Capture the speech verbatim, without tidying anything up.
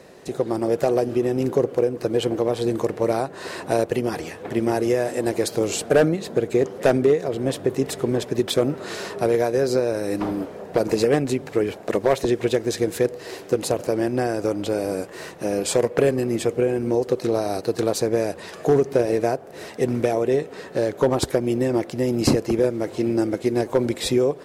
I com a novetat l'any vinent incorporem, també som capaços d'incorporar eh, primària, primària en aquests premis, perquè també els més petits, com més petits són, a vegades eh, en plantejaments i propostes i projectes que hem fet, doncs certament eh, doncs, eh, eh, sorprenen i sorprenen molt, tot i la, tot i la seva curta edat, en veure eh, com es camina amb quina iniciativa, amb, quin, amb quina convicció